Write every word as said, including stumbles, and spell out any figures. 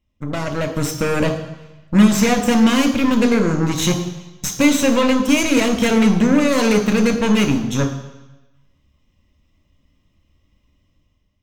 Parla quest'ora. Non si alza mai prima delle undici, spesso e volentieri anche alle due e alle tre del pomeriggio.